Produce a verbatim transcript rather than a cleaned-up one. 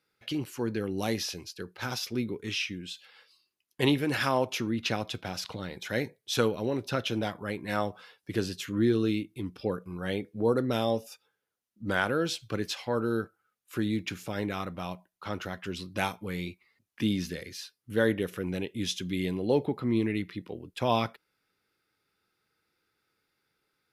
checking for their license, their past legal issues, and even how to reach out to past clients, right? So I want to touch on that right now because it's really important, right? Word of mouth matters, but it's harder for you to find out about contractors that way these days. Very different than it used to be in the local community. People would talk.